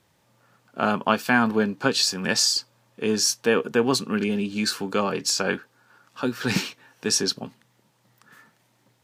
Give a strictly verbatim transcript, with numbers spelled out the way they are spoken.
um, I found when purchasing this is there there wasn't really any useful guides, so hopefully this is one.